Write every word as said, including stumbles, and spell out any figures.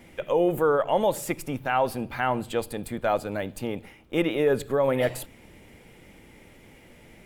over almost sixty thousand pounds just in two thousand nineteen. It is growing exponentially.